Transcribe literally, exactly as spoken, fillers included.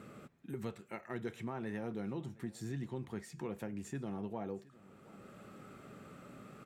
le, votre, un document à l'intérieur d'un autre, vous pouvez utiliser l'icône proxy pour le faire glisser d'un endroit à l'autre.